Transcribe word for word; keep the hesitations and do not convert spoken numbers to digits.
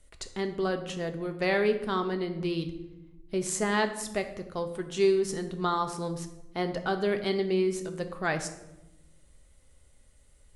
and bloodshed were very common indeed, a sad spectacle for Jews and Muslims and other enemies of the Christ.